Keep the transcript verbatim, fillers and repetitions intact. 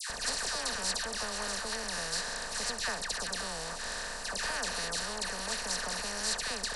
I took the phone and stood by one of the windows, with his back to the door. The child had moved and listened from down the street.